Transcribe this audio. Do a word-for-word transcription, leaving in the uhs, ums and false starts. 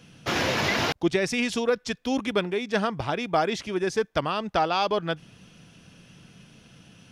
कुछ ऐसी ही सूरत चित्तूर की बन गई, जहां भारी बारिश की वजह से तमाम तालाब और नदी